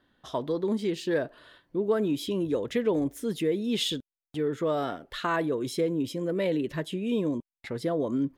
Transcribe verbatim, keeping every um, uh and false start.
好多东西是如果女性有这种自觉意识，就是说她有一些女性的魅力她去运用，首先我们